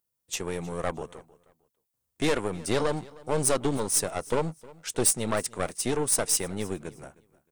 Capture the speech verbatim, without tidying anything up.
работу. Первым делом он задумался о том, что снимать квартиру совсем невыгодно.